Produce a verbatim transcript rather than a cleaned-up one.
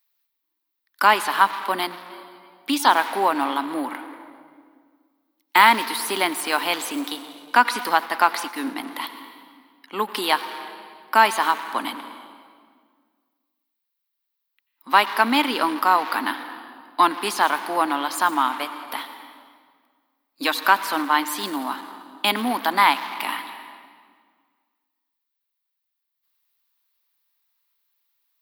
Kaisa Happonen, Pisara kuonolla mur. Äänitys Silensio Helsinki kaksituhattakaksikymmentä. Lukija Kaisa Happonen. Vaikka meri on kaukana, on pisara kuonolla samaa vettä. Jos katson vain sinua, en muuta näekään.